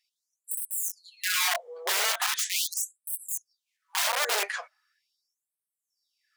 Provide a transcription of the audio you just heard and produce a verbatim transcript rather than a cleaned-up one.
We're going to come